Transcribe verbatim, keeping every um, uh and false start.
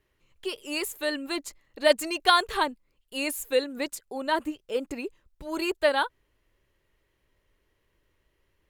ਕੀ ਇਸ ਫ਼ਿਲਮ ਵਿੱਚ ਰਜਨੀਕਾਂਤ ਹਨ? ਇਸ ਫ਼ਿਲਮ ਵਿੱਚ ਉਨ੍ਹਾਂ ਦੀ ਐਂਟਰੀ ਪੂਰੀ ਤਰ੍ਹਾਂ